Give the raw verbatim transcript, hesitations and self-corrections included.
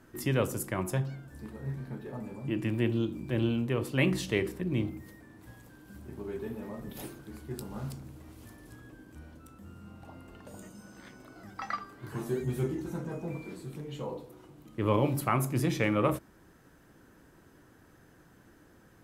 Zieht aus das Ganze. Den könnt ihr auch nehmen. Ja, den, den, den, der was längs steht, den nimm. Ich probiere den nehmen. Das geht nochmal. Wieso gibt es nicht mehr Punkte? Das finde ich schade. Ja, warum? zwanzig ist eh schön, oder?